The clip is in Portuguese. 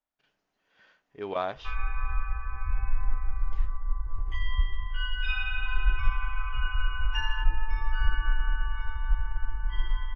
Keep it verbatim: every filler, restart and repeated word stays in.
Eu acho.